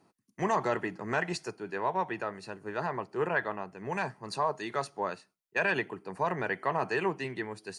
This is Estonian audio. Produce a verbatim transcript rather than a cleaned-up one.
Munakarbid on märgistatud ja vabapidamisel või vähemalt õrrekanade mune on saada igas poes. Järelikult on farmerid kanade elutingimustes